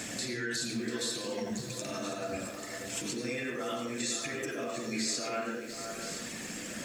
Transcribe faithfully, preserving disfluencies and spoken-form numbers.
Tears and real stone uh, was laying around. We just picked it up and we saw it.